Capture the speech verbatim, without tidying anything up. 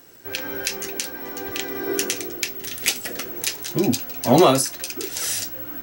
Ooh, almost.